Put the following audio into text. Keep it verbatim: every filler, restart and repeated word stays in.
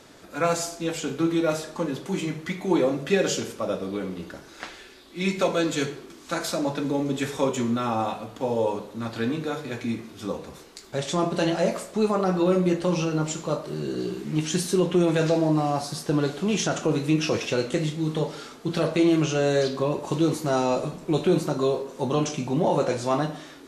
Raz nie wszedł, drugi raz, koniec. Później pikuje, on pierwszy wpada do gołębnika. I to będzie, tak samo ten gołąb będzie wchodził na, po, na treningach, jak i z lotów. A jeszcze mam pytanie, a jak wpływa na gołębie to, że na przykład yy, nie wszyscy lotują wiadomo na system elektroniczny, aczkolwiek w większości, ale kiedyś było to utrapieniem, że go, kodując na, lotując na go obrączki gumowe tak zwane,